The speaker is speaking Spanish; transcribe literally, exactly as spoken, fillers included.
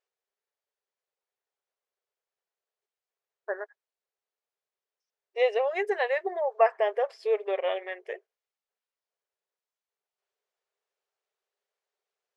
Bueno, sí, eso es un escenario como bastante absurdo realmente.